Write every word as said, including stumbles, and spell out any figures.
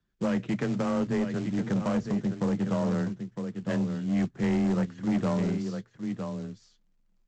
Like you can validate like and you, you can buy something for like a dollar, for like a dollar, and you pay like three dollars, like three dollars.